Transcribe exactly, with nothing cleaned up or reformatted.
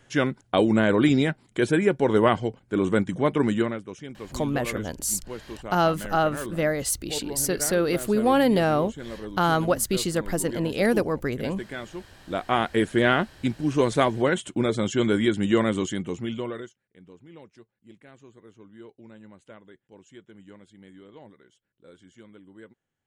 a una aerolínea que sería por debajo de los veinticuatro millones doscientos mil measurements of, of various species. So, so if we want to know um, what species are present in the air that we're breathing, la A F A impuso a Southwest una sanción de diez millones doscientos mil dólares en dos mil ocho y el caso se resolvió un año más tarde por siete millones y medio de dólares. La decisión del gobierno